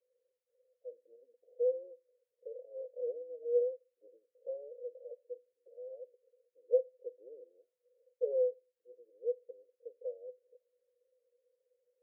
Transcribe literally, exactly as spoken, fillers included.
And do we pray for our own will? Do we tell in essence God what to do? Or do we listen for God's